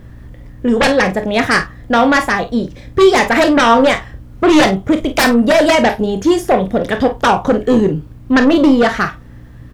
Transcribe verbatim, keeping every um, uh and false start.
หรือวันหลังจากนี้ค่ะน้องมาสายอีกพี่อยากจะให้น้องเนี่ยเปลี่ยนพฤติกรรมแย่ๆแบบนี้ที่ส่งผลกระทบต่อคนอื่นมันไม่ดีอะค่ะ